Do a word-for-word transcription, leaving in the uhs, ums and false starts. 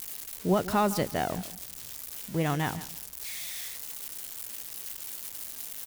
What caused it, though? We don't know.